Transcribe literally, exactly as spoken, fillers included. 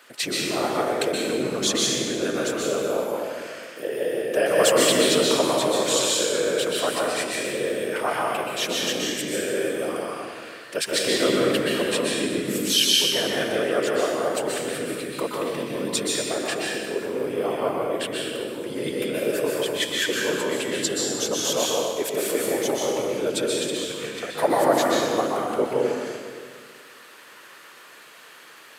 aktive markeder, kan nogen og se med og så videre. Der er også virksomheder, som kommer til os, som faktisk har generationsløsning, der skal ske noget med ekspertise. Vi vil super gerne have det, og jeg tror, at vi kan godt lide den måde til at banke sig på det, og jeg arbejder med virksomheder. Vi er ikke glade for, hvis vi skal søge for virksomheder, som så efter fem år, så går det heller til at sidste. Der kommer faktisk mange på